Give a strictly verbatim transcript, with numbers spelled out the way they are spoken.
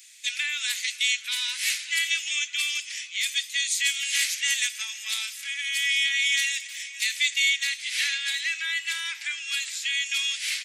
يبتسم نجل القوافل نفدي نجل المناح والسنود